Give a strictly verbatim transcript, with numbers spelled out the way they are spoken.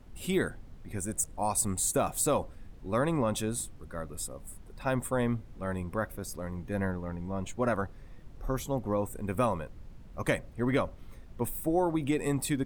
here because it's awesome stuff. So learning lunches, regardless of the time frame, learning breakfast, learning dinner, learning lunch, whatever, personal growth and development. Okay, here we go. Before we get into the